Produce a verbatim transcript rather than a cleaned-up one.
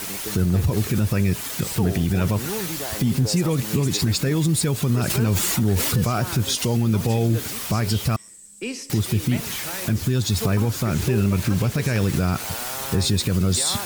wearing the purple kind of thing, or maybe even ever. But you can see Rogic styles himself on that kind of, you know, combative, strong on the ball, bags of talent, close to feet, and players just thrive off that. And playing in the midfield with a guy like that is just giving us